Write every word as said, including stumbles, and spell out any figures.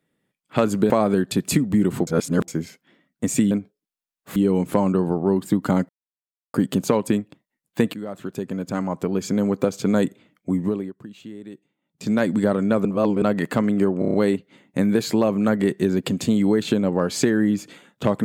husband, father to two beautiful nurses, and C E O and founder of A Road Through Concrete Consulting. Thank you guys for taking the time out to listen in with us tonight. We really appreciate it. Tonight, we got another love nugget coming your way, and this love nugget is a continuation of our series talking